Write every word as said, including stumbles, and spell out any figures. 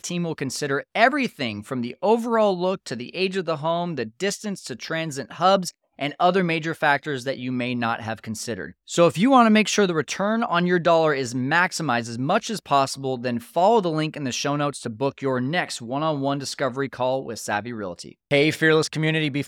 team will consider everything from the overall look to the age of the home, the distance to transit hubs, and other major factors that you may not have considered. So if you want to make sure the return on your dollar is maximized as much as possible, then follow the link in the show notes to book your next one-on-one discovery call with Savvy Realty. Hey, Fearless community, before